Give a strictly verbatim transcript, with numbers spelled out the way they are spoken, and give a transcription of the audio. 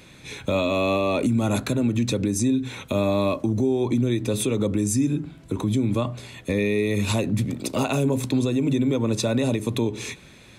uh, imarakana mu gihugu cya Brazil uh, ubwo ino leta yasuraga Brazil ariko byumva eh, aya mafoto muzajye mugende muyabona cyane hari ifoto